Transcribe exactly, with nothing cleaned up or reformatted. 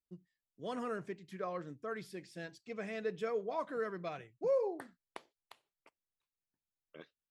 one hundred fifty-two dollars and thirty-six cents. Give a hand to Joe Walker, everybody. Woo!